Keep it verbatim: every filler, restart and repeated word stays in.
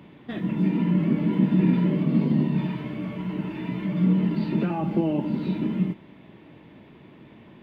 Star Force.